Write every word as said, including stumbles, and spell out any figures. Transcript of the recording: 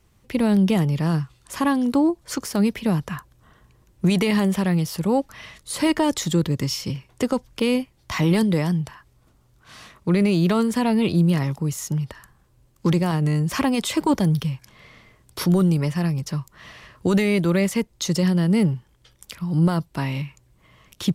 필요한 게 아니라 사랑도 숙성이 필요하다. 위대한 사랑일수록 쇠가 주조되듯이 뜨겁게 단련돼야 한다. 우리는 이런 사랑을 이미 알고 있습니다. 우리가 아는 사랑의 최고 단계, 부모님의 사랑이죠. 오늘 노래 셋 주제 하나는 엄마 아빠의